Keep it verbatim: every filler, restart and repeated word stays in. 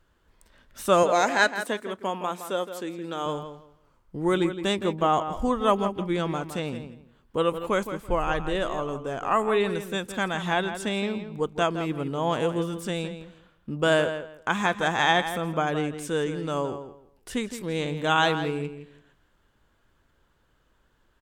So I had to take it upon myself to, you know, really think about who did I want to be on my team. But of course, before I did all of that, I already in a sense kind of had a team without me even knowing it was a team. But I had to ask somebody to, you know, teach me and guide me